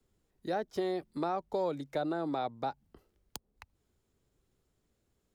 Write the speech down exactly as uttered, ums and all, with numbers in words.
Yaceng mako likana maba.